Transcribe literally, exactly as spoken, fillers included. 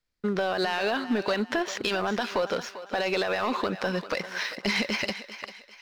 Cuando la hagas, me cuentas y me mandas fotos para que la veamos juntas después.